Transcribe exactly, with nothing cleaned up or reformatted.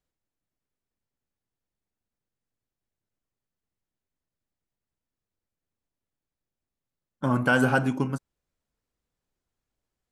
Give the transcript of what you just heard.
اه انت عايز حد يكون مثلا.